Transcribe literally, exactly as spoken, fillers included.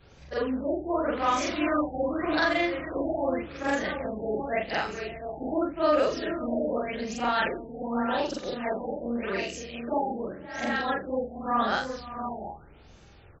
The report of volunteer evidence was present of the victims. Report photos of the victim's body were multiple head injuries and multiple traumas.